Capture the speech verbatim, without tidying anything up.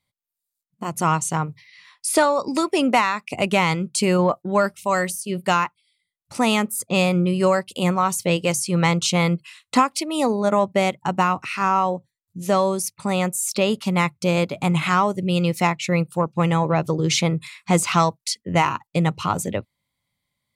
That's awesome. So looping back again to workforce, you've got plants in New York and Las Vegas, you mentioned. Talk to me a little bit about how those plants stay connected and how the Manufacturing four point oh revolution has helped that in a positive way.